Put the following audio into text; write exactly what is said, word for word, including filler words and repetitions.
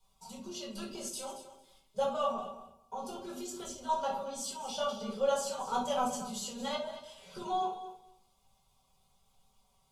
Du coup, j'ai deux questions. D'abord, en tant que vice-président de la commission en charge des relations interinstitutionnelles, comment